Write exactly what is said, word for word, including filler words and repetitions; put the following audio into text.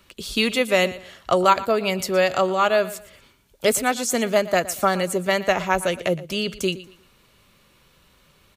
huge event, a lot going into it, a lot of, it's not just an event that's fun, it's an event that has like a deep, deep